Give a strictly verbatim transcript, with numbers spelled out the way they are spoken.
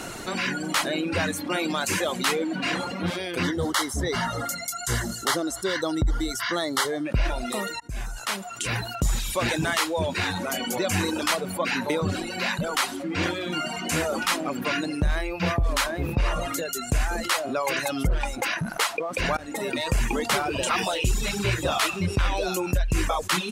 I ain't even gotta explain myself, you hear me? Cause you know what they say. What's understood don't need to be explained, you hear me? Come on, nigga. Fucking Nightwalk. Definitely in the motherfucking building. Yeah, I'm from the Nightwalk. The desire. Lord have mercy. Why did they break our legs? I'm a ignorant nigga. I don't know nothing about weed.